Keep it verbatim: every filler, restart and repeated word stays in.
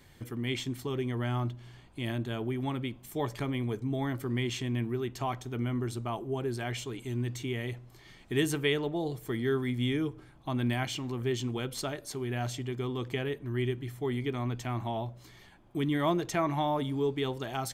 Information floating around, and uh, we want to be forthcoming with more information and really talk to the members about what is actually in the T A. It is available for your review on the National Division website, so we'd ask you to go look at it and read it before you get on the town hall. When you're on the town hall, you will be able to ask